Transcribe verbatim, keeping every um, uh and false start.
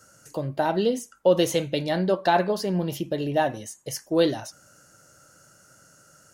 contables o desempeñando cargos en municipalidades, escuelas